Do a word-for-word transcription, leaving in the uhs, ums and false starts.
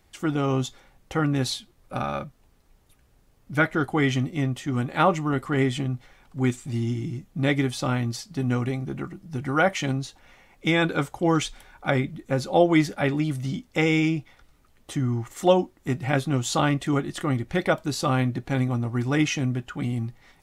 for those, turn this uh, vector equation into an algebra equation with the negative signs denoting the, the directions. And of course, I, as always, I leave the a to float. It has no sign to it. It's going to pick up the sign depending on the relation between